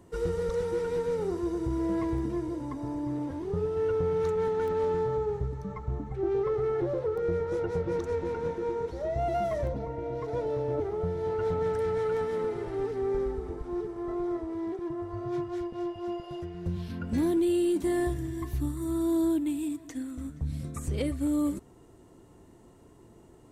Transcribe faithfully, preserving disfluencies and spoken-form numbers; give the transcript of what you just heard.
Monida phone tu sevo